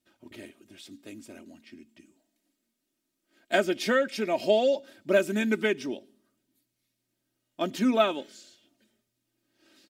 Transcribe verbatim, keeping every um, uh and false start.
Okay, there's some things that I want you to do. As a church in a whole, but as an individual. On two levels.